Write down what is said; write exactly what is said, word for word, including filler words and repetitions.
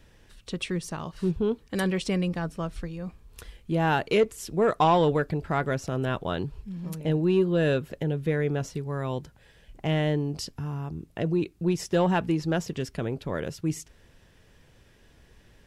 to true self mm-hmm. and understanding God's love for you. Yeah, it's we're all a work in progress on that one. Mm-hmm. And we live in a very messy world. And um, and we, we still have these messages coming toward us. We st-